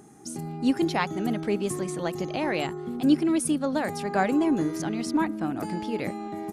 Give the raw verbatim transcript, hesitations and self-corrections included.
You can track them in a previously selected area, and you can receive alerts regarding their moves on your smartphone or computer.